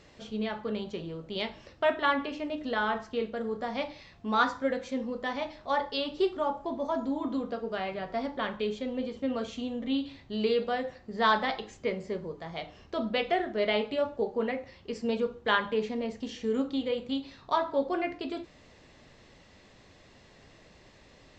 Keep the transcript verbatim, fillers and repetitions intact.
मशीनें आपको नहीं चाहिए होती हैं, पर प्लांटेशन एक लार्ज स्केल पर होता है, मास प्रोडक्शन होता है और एक ही क्रॉप को बहुत दूर दूर तक उगाया जाता है प्लांटेशन में, जिसमें मशीनरी लेबर ज़्यादा एक्सटेंसिव होता है। तो बेटर वेराइटी ऑफ कोकोनट इसमें जो प्लांटेशन है इसकी शुरू की गई थी और कोकोनट के जो